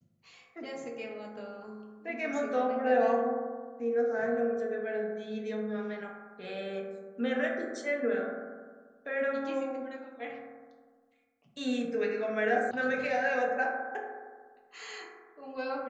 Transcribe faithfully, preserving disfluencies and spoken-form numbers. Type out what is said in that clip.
Ya se quemó todo. Se quemó todo por Decisiones que debajo. Sí, no sabes lo mucho que perdí, Dios mío, me enojé. Me repiché luego, ¿Y qué hiciste pero... para comer? Y tuve que comer, así no me quedó de otra. Un huevo